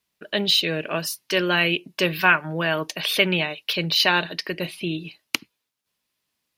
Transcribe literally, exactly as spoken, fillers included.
Yn siŵr os dylai dy fam weld y lluniau cyn siarad gyda thi.